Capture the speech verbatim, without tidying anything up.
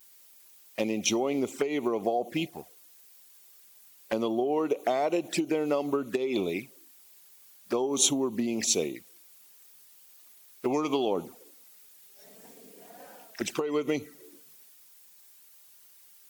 and enjoying the favor of all people. And the Lord added to their number daily those who were being saved. The word of the Lord. Would you pray with me?